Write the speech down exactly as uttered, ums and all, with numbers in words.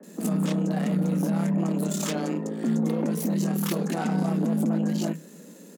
Kein Wunder, ey, wie sagt man so schön, du bist nicht auf Zucker, aber wirft man dich in